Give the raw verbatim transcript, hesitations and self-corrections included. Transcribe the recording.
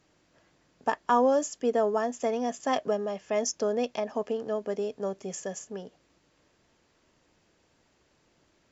but I'll be the one standing aside when my friends donate and hoping nobody notices me